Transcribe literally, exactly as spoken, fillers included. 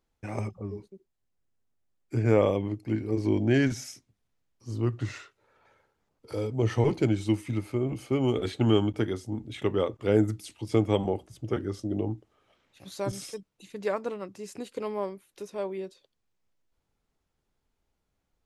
Ja, also, ja, wirklich. Also, nee, es ist wirklich. Äh, man schaut ja nicht so viele Fil Filme. Ich nehme ja Mittagessen. Ich glaube, ja, dreiundsiebzig Prozent haben auch das Mittagessen genommen. Ich muss sagen, ich Das, finde ich find die anderen, die es nicht genommen haben, total weird.